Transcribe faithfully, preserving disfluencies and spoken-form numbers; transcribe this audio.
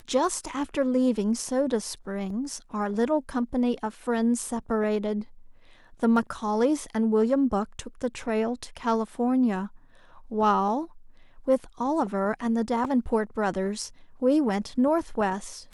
Just after leaving Soda Springs, our little company of friends separated. The Macaulays and William Buck took the trail to California, while, with Oliver and the Davenport brothers, we went northwest.